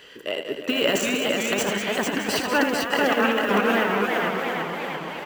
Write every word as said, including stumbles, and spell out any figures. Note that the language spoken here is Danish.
Det er